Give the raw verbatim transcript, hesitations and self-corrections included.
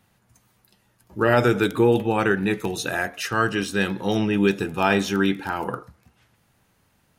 Rather, the Goldwater-Nichols Act charges them only with advisory power.